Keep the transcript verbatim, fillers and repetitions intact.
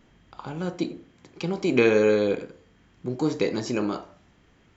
!alah! take cannot take the bungkus that nasi lemak